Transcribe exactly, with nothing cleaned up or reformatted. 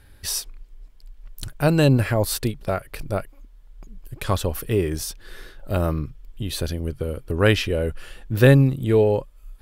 And then how steep that that cutoff is, um, you setting with the, the ratio, then your